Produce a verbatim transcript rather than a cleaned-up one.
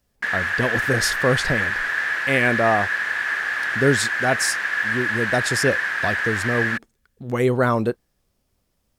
I've dealt with this firsthand, and uh, there's that's you, that's just it. Like, there's no way around it.